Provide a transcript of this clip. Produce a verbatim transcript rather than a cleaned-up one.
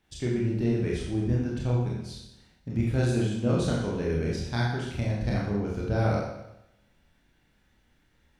distributed database within the tokens. And because there's no central database, hackers can tamper with the data.